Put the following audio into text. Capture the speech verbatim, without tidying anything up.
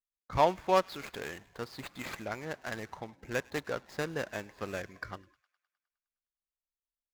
Kaum vorzustellen, dass sich die Schlange eine komplette Gazelle einverleiben kann.